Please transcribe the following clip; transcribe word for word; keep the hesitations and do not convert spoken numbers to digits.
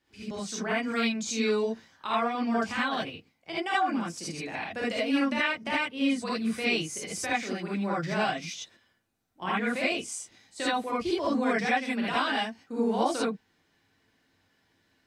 people surrendering to our own mortality. And no one wants to do that. But, you know, that that is what you face, especially when you are judged on your face. So for people who are judging Madonna, who also